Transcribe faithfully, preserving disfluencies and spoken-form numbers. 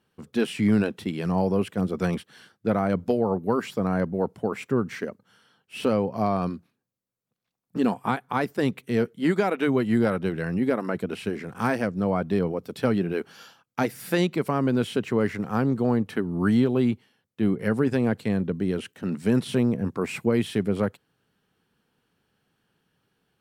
of disunity and all those kinds of things that I abhor worse than I abhor poor stewardship. So, um, you know, I, I think if, you got to do what you got to do, Darren. You got to make a decision. I have no idea what to tell you to do. I think if I'm in this situation, I'm going to really do everything I can to be as convincing and persuasive as I can.